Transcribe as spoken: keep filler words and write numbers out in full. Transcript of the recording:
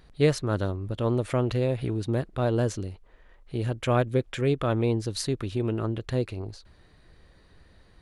Yes, madame, but on the frontier he was met by Leslie. He had tried victory by means of superhuman undertakings.